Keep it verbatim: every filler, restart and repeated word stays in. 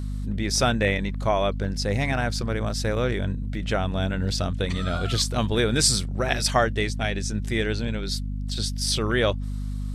It'd be a Sunday, and he'd call up and say, hang on, I have somebody who wants to say hello to you, and it'd be John Lennon or something, you know. It's just unbelievable. And this is as Hard Day's Night is in theaters. I mean, it was just surreal.